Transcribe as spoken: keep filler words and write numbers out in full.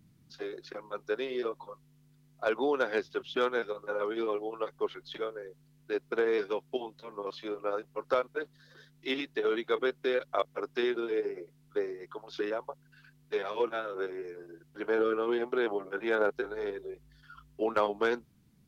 se, se han mantenido, con algunas excepciones donde han habido algunas correcciones de tres, dos puntos, no ha sido nada importante, y teóricamente a partir de, de ¿cómo se llama?, de ahora, del primero de noviembre, volverían a tener un aumento